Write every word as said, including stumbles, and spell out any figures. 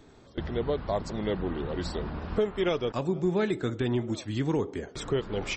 А вы бывали когда-нибудь в Европе?